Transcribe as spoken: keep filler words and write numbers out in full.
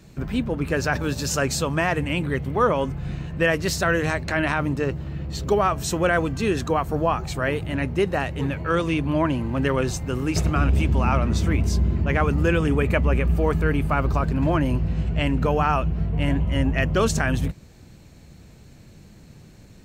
the people because I was just like so mad and angry at the world that I just started ha kind of having to just go out. So what I would do is go out for walks, right? And I did that in the early morning when there was the least amount of people out on the streets. Like I would literally wake up like at four thirty, five o'clock in the morning and go out, and, and at those times